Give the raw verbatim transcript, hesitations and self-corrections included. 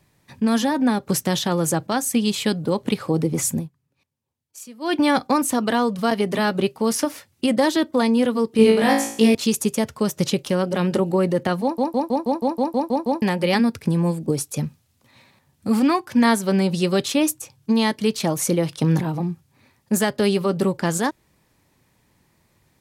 но жадно опустошала запасы еще до прихода весны. Сегодня он собрал два ведра абрикосов и даже планировал перебрать и очистить от косточек килограмм-другой до того, нагрянут к нему в гости. Внук, названный в его честь, не отличался легким нравом. Зато его друг Азат